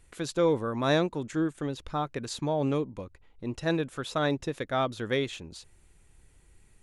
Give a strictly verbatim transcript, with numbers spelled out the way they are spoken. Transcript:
Breakfast over, my uncle drew from his pocket a small notebook intended for scientific observations.